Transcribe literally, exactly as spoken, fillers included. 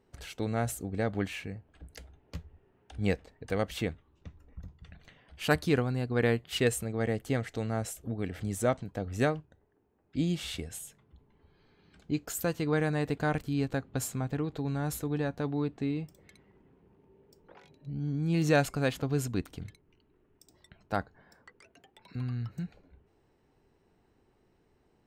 что у нас угля больше нет. Это вообще шокирован, я говорю, честно говоря, тем, что у нас уголь внезапно так взял и исчез. И, кстати говоря, на этой карте, я так посмотрю, то у нас угля-то будет и... Нельзя сказать, что в избытке. Так. Угу.